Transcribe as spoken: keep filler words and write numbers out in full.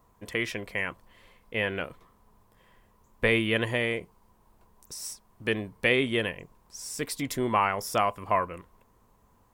concentration camp in Baiyene, been Baiyene, sixty-two miles south of Harbin.